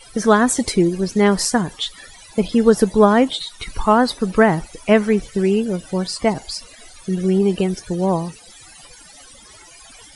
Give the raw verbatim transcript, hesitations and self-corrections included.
His lassitude was now such that he was obliged to pause for breath every three or four steps and lean against the wall.